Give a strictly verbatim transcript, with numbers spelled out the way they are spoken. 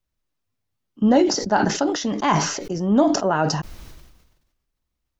Note that the function f is not allowed to have